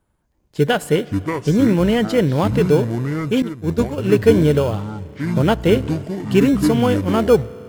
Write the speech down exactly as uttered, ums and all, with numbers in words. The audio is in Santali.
ᱪᱮᱫᱟᱜ ᱥᱮ ᱤᱧᱤᱧ ᱢᱚᱱᱮᱭᱟ ᱡᱮ ᱱᱚᱣᱟ ᱛᱮᱫᱚ ᱤᱧ ᱩᱫᱩᱜᱚᱜ ᱞᱮᱠᱟᱧ ᱧᱮᱞᱚᱜᱼᱟ, ᱚᱱᱟᱛᱮ ᱠᱤᱨᱤᱧ ᱥᱚᱢᱚᱭ ᱚᱱᱟ ᱫᱚ